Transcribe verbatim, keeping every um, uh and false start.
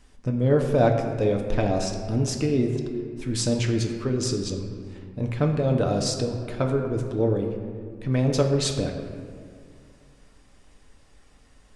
The mere fact that they have passed unscathed through centuries of criticism and come down to us still covered with glory commands our respect.